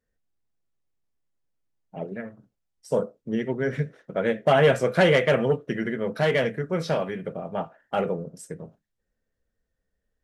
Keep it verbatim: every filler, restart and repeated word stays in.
あれね。そう、入国とかね。まあ、あるいはその海外から戻ってくるときの海外の空港でシャワー浴びるとか、まあ、あると思うんですけど。